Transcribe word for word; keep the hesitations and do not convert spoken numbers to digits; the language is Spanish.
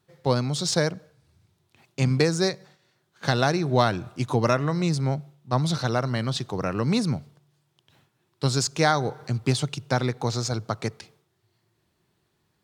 podemos hacer, en vez de jalar igual y cobrar lo mismo, vamos a jalar menos y cobrar lo mismo. Entonces, ¿qué hago? Empiezo a quitarle cosas al paquete.